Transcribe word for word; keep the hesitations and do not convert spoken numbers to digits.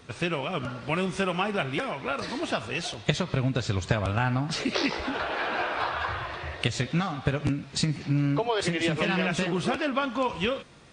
Cero, claro, pone un cero más y la has liado, claro. ¿Cómo se hace eso? Eso pregúntaselo usted a Valdano. Sí. Que se, no, pero... Sin, ¿Cómo definirías? En la sucursal del banco, yo...